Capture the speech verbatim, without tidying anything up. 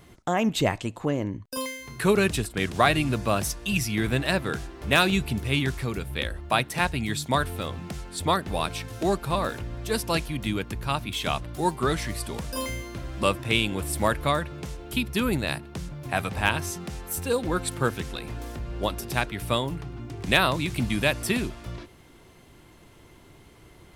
I'm Jackie Quinn. Coda just made riding the bus easier than ever. Now you can pay your Coda fare by tapping your smartphone, smartwatch, or card, just like you do at the coffee shop or grocery store. Love paying with SmartCard? Keep doing that. Have a pass? Still works perfectly. Want to tap your phone? Now you can do that too.